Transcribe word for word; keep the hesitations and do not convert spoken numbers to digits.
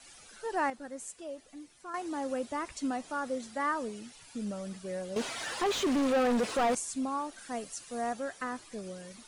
Could I but escape and find my way back to my father's valley, he moaned wearily, I should be willing to fly small kites forever afterward.